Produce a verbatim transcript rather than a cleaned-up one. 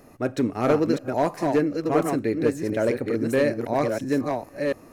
மற்றும் அறுபது oxygen concentrators என்று அழைக்கப்படுகின்ற ஆக்சிஜன்